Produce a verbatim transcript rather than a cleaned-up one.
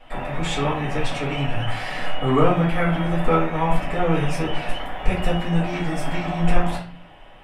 Pushed along his Estrellina. Aroma carried with the foam half to go as it picked up in the lead as leading comes